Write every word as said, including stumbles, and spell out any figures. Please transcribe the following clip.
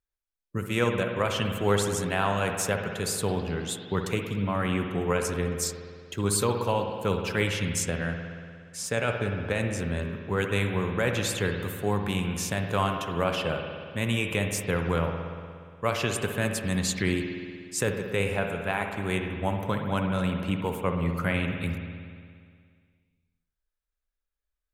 revealed that Russian forces and allied separatist soldiers were taking Mariupol residents to a so-called filtration center set up in Benjamin, where they were registered before being sent on to Russia, many against their will. Russia's defense ministry said that they have evacuated one point one million people from Ukraine,